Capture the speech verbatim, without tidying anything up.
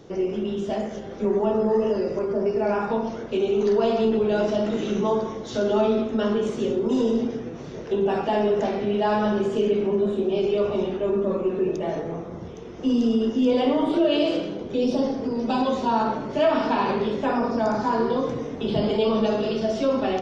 de divisas, y un buen número de puestos de trabajo en el Uruguay vinculados al turismo. Son hoy más de cien mil, impactando esta actividad más de siete puntos y medio en el Producto Bruto Interno. Y, y el anuncio es que ya vamos a trabajar, y estamos trabajando, y ya tenemos la autorización para